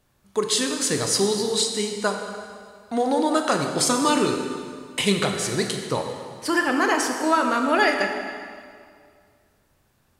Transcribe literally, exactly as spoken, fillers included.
これ中学生が想像していたものの中に収まる変化ですよね、きっと。そうだからまだそこは守られた